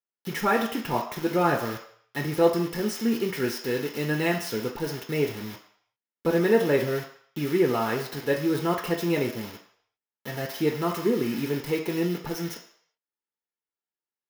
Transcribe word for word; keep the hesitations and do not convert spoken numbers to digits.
He tried to talk to the driver, and he felt intensely interested in an answer the peasant made him. But a minute later, he realized that he was not catching anything, and that he had not really even taken in the peasant's